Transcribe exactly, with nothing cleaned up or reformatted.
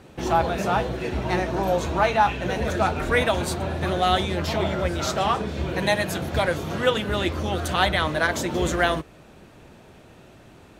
Side by side, and it rolls right up, and then it's got cradles that allow you and show you when you stop, and then it's got a really, really cool tie down that actually goes around.